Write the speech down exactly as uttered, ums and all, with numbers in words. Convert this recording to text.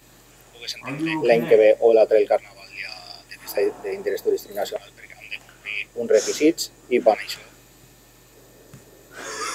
l'any que ve o l'altre el carnaval ja d'interès turístic nacional, perquè han de complir uns requisits i van això.